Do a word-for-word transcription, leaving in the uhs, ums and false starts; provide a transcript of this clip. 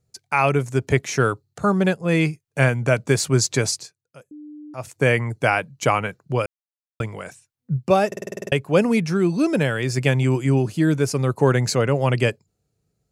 out of the picture permanently, and that this was just a tough thing that Jonnet was dealing with. But like when we drew Luminaries, again, you you will hear this on the recording, so I don't want to get